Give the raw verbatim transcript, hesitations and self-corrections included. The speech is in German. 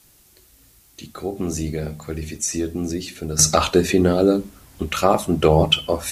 Die Gruppensieger qualifizierten sich für das Achtelfinale und trafen dort auf